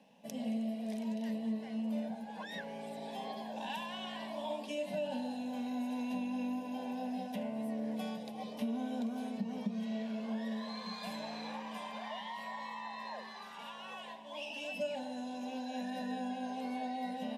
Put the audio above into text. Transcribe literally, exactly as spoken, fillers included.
I won't give up. I won't give up.